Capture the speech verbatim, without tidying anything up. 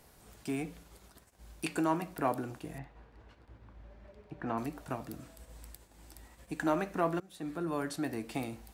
कि economic problem क्या है। Economic problem economic problem simple words में देखें